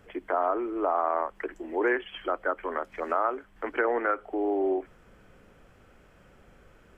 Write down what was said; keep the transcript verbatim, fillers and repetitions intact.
Recital la Târgu Mureș, la Teatrul Național, împreună cu